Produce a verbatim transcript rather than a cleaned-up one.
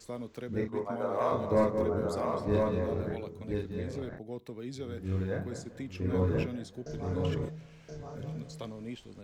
stvarno trebaju biti malo realno, da se trebaju zamisliti olako nekakve izjave, pogotovo izjave koje se tiču najugroženijih skupina naših stanovništva.